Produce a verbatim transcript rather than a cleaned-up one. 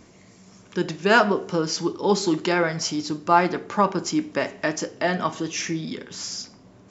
The developers would also guarantee to buy the property back at the end of the three years.